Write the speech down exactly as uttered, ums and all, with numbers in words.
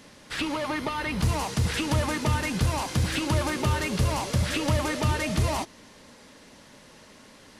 So everybody go, so everybody go, so everybody go, so everybody go.